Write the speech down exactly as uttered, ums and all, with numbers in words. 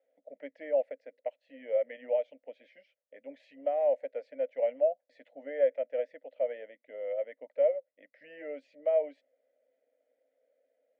compléter en fait cette partie euh, amélioration de processus. Et donc Sigma, en fait, assez naturellement, s'est trouvé à être intéressé pour travailler avec, euh, avec Octave. Et puis euh, Sigma aussi